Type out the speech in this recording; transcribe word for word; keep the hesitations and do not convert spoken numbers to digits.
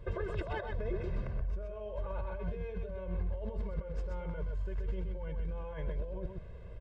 First try, I think. So uh, I did um, almost my best time at sixteen point nine.